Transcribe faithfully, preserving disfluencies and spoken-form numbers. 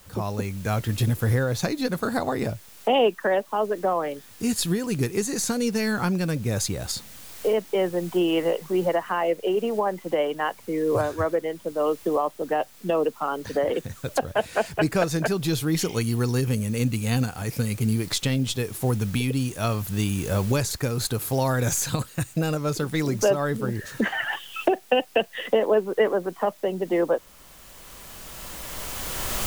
colleague, Doctor Jennifer Harris. Hey, Jennifer, how are you? Hey, Chris. How's it going? It's really good. Is it sunny there? I'm going to guess yes. It is indeed. We had a high of eighty-one today, not to uh, rub it into those who also got snowed upon today. That's right. Because until just recently, you were living in Indiana, I think, and you exchanged it for the beauty of the uh, west coast of Florida. So none of us are feeling That's, sorry for you. It was it was a tough thing to do, but